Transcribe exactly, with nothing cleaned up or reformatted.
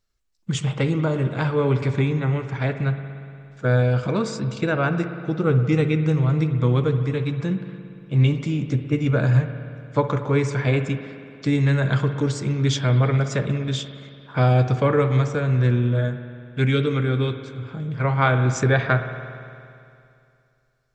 مش محتاجين بقى للقهوة والكافيين عموما في حياتنا. فخلاص انت كده بقى عندك قدرة كبيرة جدا وعندك بوابة كبيرة جدا ان انت تبتدي بقى ها افكر كويس في حياتي، ابتدي ان انا اخد كورس انجليش، همرن نفسي على الانجليش، هتفرغ مثلا لل... لرياضة من الرياضات، يعني هروح على السباحة.